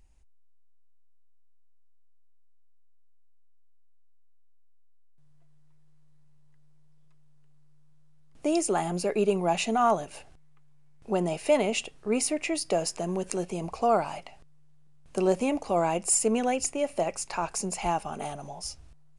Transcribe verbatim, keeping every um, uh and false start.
These lambs are eating Russian olive. When they finished, researchers dosed them with lithium chloride. The lithium chloride simulates the effects toxins have on animals.